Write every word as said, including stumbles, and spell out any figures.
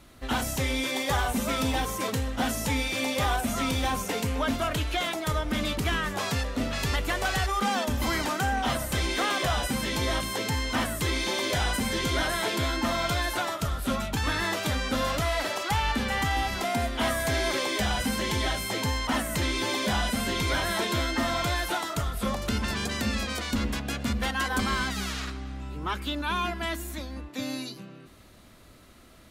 Así, así, así, así, así, así. Puertorriqueño, dominicano, metiéndole duro, fuimos, ¿no? Así, así, así, así, así, metiéndole sabroso, metiéndole. Así, así, así, así, así, metiéndole sabroso. De nada más imaginarme sin